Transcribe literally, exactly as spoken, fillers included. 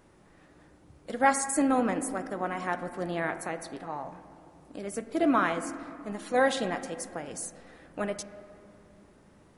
It rests in moments like the one I had with Lanier outside Sweet Hall. It is epitomized in the flourishing that takes place when it